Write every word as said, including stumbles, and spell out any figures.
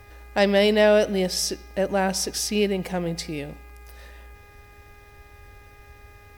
I may now at least at last succeed in coming to you.